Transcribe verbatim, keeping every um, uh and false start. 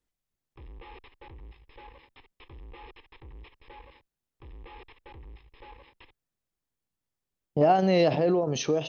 يعني حلوة مش وحشة.